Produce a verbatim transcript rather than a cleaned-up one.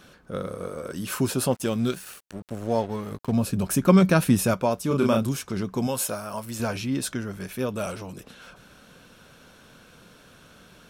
Euh, il faut se sentir neuf pour pouvoir euh, commencer. Donc, c'est comme un café. C'est à partir de ma douche que je commence à envisager ce que je vais faire dans la journée.